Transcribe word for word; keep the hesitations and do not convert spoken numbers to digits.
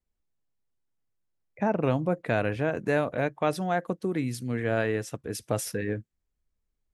Caramba, cara, já é, é quase um ecoturismo já essa, esse passeio.